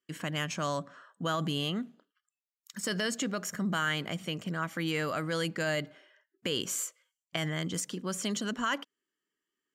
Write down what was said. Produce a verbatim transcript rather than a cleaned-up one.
financial well-being. So those two books combined, I think, can offer you a really good base. And then just keep listening to the podcast.